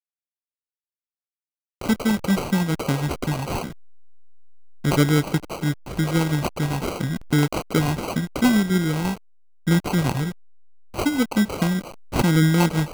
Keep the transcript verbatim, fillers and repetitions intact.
Toute l'intention notre respiration. Nous allons effectuer plusieurs inspirations et expirations très régulières, naturelles, sans les contraintes, sans le moindre effort.